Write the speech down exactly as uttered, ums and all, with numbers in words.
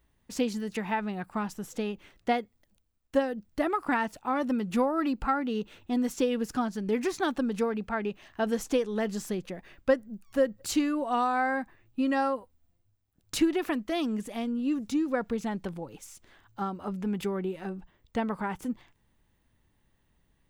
conversations that you're having across the state that the Democrats are the majority party in the state of Wisconsin. They're just not the majority party of the state legislature. But the two are, you know, two different things, and you do represent the voice um, of the majority of Democrats. And